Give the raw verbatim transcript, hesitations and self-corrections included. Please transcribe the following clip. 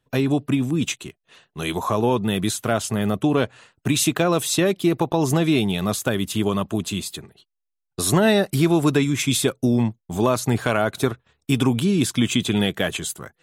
а его привычки, но его холодная, бесстрастная натура пресекала всякие поползновения наставить его на путь истинный. Зная его выдающийся ум, властный характер и другие исключительные качества,